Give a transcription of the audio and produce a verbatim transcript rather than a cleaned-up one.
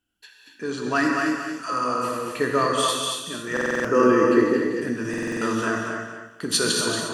Is length of kickoffs, you know, the ability to kick it into the end zone there consistently?